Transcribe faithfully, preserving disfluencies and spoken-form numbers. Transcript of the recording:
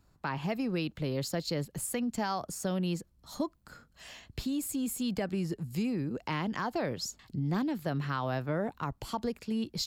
by heavyweight players such as Singtel, Sony's Hook, P C C W's View, and others. None of them, however, are publicly